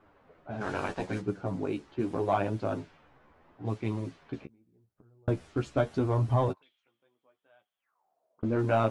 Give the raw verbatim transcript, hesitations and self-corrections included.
I don't know, I think we've become way too reliant on looking to Canadians for like perspective on politics and things like that. And they're not